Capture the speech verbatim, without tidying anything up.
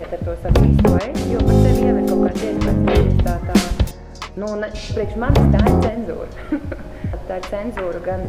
Ar to sacīs poeti, jo par sevi iever kaut kā tieši tā tā, nu, priekš manis tā ir cenzūra. Tā ir cenzūra gan